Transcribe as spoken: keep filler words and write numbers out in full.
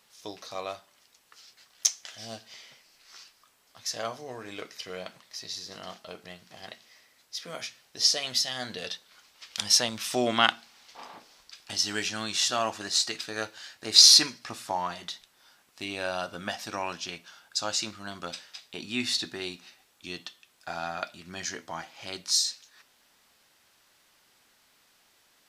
full colour. Uh, like I say, I've already looked through it because this is an opening, and it's pretty much the same standard, the same format as the original. You start off with a stick figure. They've simplified the uh, the methodology. So I seem to remember it used to be you'd uh, you'd measure it by heads.